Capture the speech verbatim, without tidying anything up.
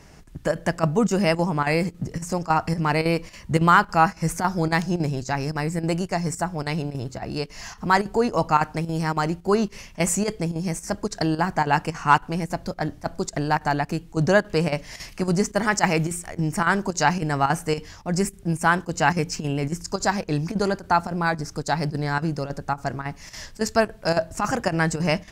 तकब्बुर जो है वो हमारे हिस्सों का, हमारे दिमाग का हिस्सा होना ही नहीं चाहिए, हमारी ज़िंदगी का हिस्सा होना ही नहीं चाहिए। हमारी कोई औकात नहीं है, हमारी कोई हैसियत नहीं है, सब कुछ अल्लाह ताला के हाथ में है, सब तो सब कुछ अल्लाह ताला की कुदरत पे है कि वो जिस तरह चाहे, जिस इंसान को चाहे नवाज दे और जिस इंसान को चाहे छीन ले, जिसको चाहे इल्म की दौलत अता फरमाए और जिसको चाहे दुनियावी दौलत अता फरमाए। तो इस पर फ़ख्र करना जो है